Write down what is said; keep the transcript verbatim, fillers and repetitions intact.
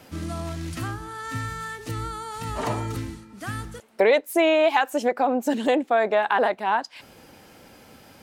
Grüezi, herzlich willkommen zur neuen Folge à la carte.